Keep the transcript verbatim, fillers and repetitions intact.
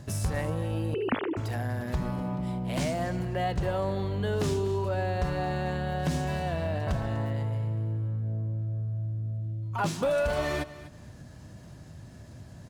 the same time, and I don't know why. I burn